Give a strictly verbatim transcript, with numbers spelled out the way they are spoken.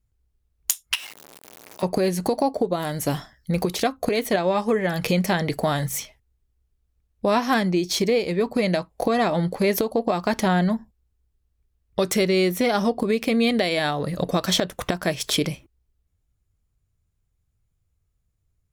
Okwezi kw'okubanza nikukira kukureetera wahurira nk'entandikwansya. Wahandiikire eby'okwenda kukora omu kwezi okwo kwa kataano. Otereeze aho kubiika emyenda yawe okwa kashatu kutakahikire.